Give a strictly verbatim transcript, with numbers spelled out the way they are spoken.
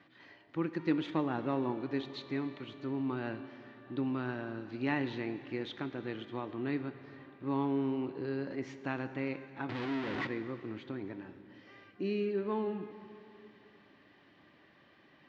Porque temos falado ao longo destes tempos de uma, de uma viagem que as cantadeiras do Alto Neiva vão eh, encetar até à Bahia, creio eu, que não estou enganado. E vão